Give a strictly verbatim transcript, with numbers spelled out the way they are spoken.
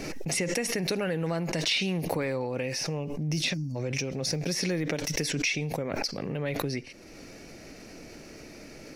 si attesta intorno alle novantacinque ore, sono diciannove il giorno, sempre se le ripartite su cinque, ma insomma non è mai così.